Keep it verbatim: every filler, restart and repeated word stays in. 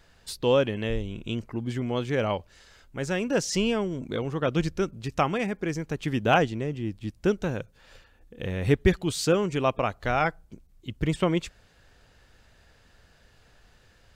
história, né, em, em clubes de um modo geral. Mas ainda assim é um, é um jogador de, de tamanha representatividade, né, de, de tanta é, repercussão de lá para cá, e principalmente